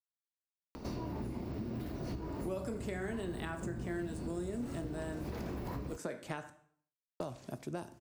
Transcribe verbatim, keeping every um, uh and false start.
Welcome, Karen, and after Karen is William, and then looks like Kath, well, after that.